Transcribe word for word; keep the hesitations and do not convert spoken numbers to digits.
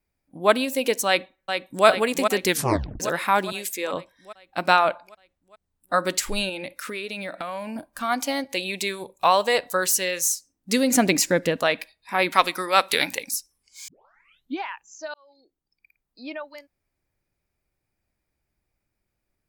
what do you think it's like? Like, what, what do you think the difference is, or how do you feel about or between creating your own content that you do all of it versus doing something scripted, like how you probably grew up doing things? Yeah. So, you know, when